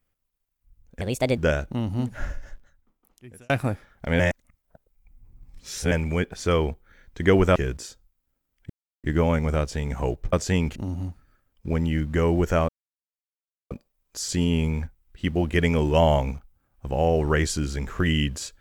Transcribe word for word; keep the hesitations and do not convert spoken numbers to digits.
At least I did that. Mm-hmm. Exactly. I mean, and so to go without kids, you're going without seeing hope, without seeing. Mm-hmm. When you go without seeing people getting along of all races and creeds,